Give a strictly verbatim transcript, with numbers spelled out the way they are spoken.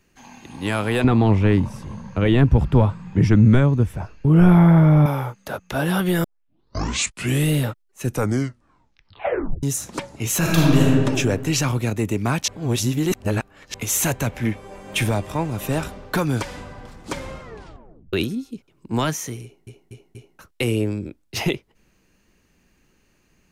Il n'y a rien à manger ici. Rien pour toi, mais je meurs de faim. Oula, t'as pas l'air bien. Respire. Cette année. Et ça tombe bien, tu as déjà regardé des matchs au J V L et ça t'a plu. Tu vas apprendre à faire comme eux. Oui, moi c'est... Et...